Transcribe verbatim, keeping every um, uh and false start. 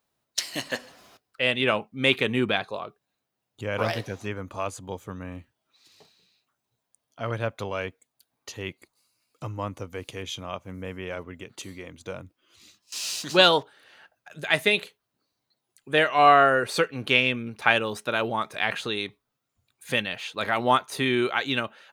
and, you know, make a new backlog. Yeah, I don't right. think that's even possible for me. I would have to, like, take a month of vacation off, and maybe I would get two games done. Well, I think there are certain game titles that I want to actually finish. Like, I want to, I, you know,